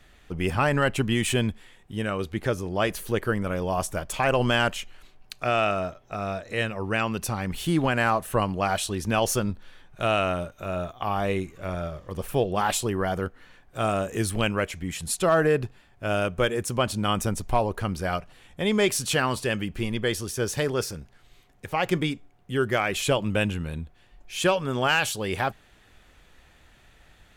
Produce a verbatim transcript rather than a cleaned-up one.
Behind Retribution, you know, it was because of the lights flickering that I lost that title match. Uh, uh, and around the time he went out from Lashley's Nelson, uh, uh, I, uh, or the full Lashley rather, uh, is when Retribution started. Uh, but it's a bunch of nonsense. Apollo comes out and he makes a challenge to M V P, and he basically says, hey, listen, if I can beat your guy, Shelton Benjamin, Shelton and Lashley have